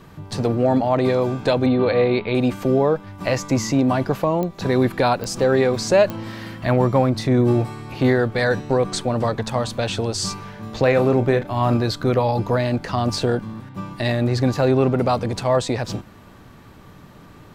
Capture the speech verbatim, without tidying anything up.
To the Warm Audio W A eighty-four S D C microphone. Today we've got a stereo set, and we're going to hear Barrett Brooks, one of our guitar specialists, play a little bit on this Goodall Grand Concert, and he's going to tell you a little bit about the guitar so you have some